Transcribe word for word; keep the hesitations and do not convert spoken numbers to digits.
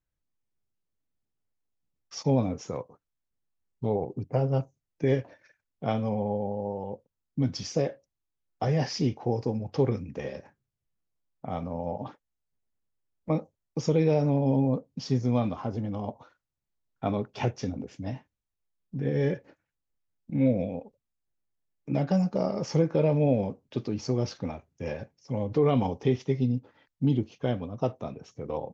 そうなんですよ。もう疑って、あの、ま、実際怪しい行動も取るんで、あの、ま、それがあの、シーズンワンの初めの、あの、キャッチなんですね。で、もう、なかなかそれからもうちょっと忙しくなって、そのドラマを定期的に見る機会もなかったんですけど